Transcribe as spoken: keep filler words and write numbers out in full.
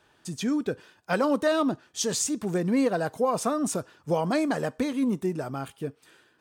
À long terme, ceci pouvait nuire à la croissance, voire même à la pérennité de la marque.